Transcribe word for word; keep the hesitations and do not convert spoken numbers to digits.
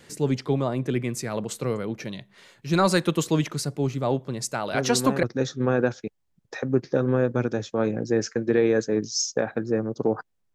slovíčko umelá inteligencia alebo strojové učenie. Že naozaj toto slovíčko sa používa úplne stále. A častokrát... تحب تلاقي المية باردة شوية زي اسكندرية زي الساحل زي مطروح